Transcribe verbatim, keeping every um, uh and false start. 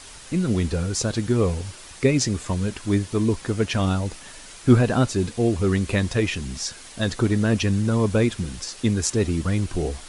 In the window sat a girl, gazing from it with the look of a child who had uttered all her incantations, and could imagine no abatement in the steady rainpour.